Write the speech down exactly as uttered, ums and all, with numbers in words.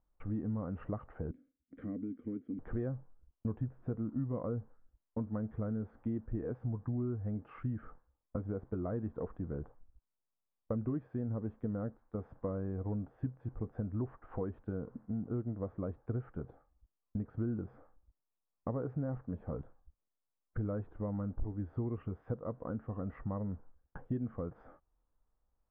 Wie immer ein Schlachtfeld. Kabel kreuz und quer, Notizzettel überall und mein kleines G P S-Modul hängt schief, als wäre es beleidigt auf die Welt. Beim Durchsehen habe ich gemerkt, dass bei rund siebzig Prozent Luftfeuchte irgendwas leicht driftet. Nichts Wildes. Aber es nervt mich halt. Vielleicht war mein provisorisches Setup einfach ein Schmarrn. Jedenfalls